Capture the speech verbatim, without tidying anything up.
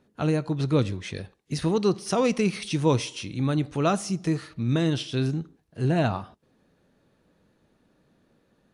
Ale Jakub zgodził się. I z powodu całej tej chciwości i manipulacji tych mężczyzn, Lea